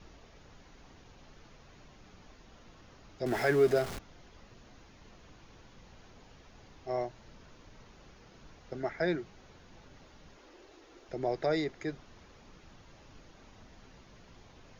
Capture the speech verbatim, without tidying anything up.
طب ما حلو ده. اه طب ما حلو. طب ما هو طيب كده.